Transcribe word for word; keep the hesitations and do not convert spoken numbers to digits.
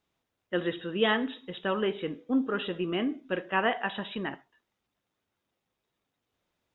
Els estudiants estableixen un procediment per cada assassinat.